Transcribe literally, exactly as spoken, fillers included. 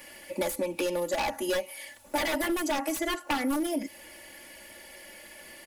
Fitness maintain हो जाती है। पर अगर मैं जाके सिर्फ पानी में